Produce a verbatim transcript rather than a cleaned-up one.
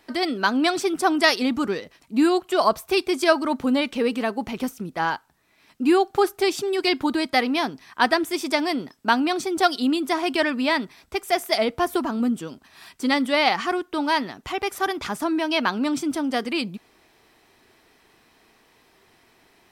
든 망명 신청자 일부를 뉴욕주 업스테이트 지역으로 보낼 계획이라고 밝혔습니다. 뉴욕포스트 십육 일 보도에 따르면 아담스 시장은 망명 신청 이민자 해결을 위한 텍사스 엘파소 방문 중 지난주에 하루 동안 팔백삼십오 명의 망명 신청자들이